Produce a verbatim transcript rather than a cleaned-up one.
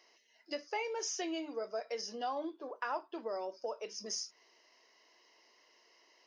The famous Singing River is known throughout the world for its mysterious